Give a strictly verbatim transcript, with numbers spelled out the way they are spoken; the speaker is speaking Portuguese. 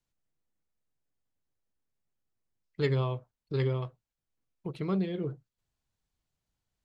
Legal, legal. Pô, que maneiro.